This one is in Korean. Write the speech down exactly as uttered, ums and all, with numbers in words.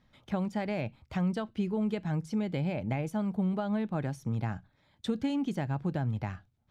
경찰의 당적 비공개 방침에 대해 날선 공방을 벌였습니다. 조태임 기자가 보도합니다.